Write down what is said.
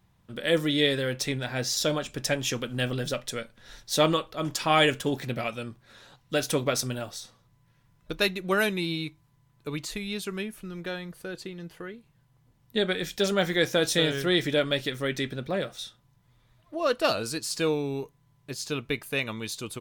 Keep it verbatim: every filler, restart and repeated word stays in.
But every year they're a team that has so much potential but never lives up to it. So I'm not. I'm tired of talking about them. Let's talk about something else. But they we're only. Are we two years removed from them going thirteen and three? Yeah, but if, it doesn't matter if you go thirteen so, and three if you don't make it very deep in the playoffs. Well, it does. It's still it's still a big thing, and we're still talking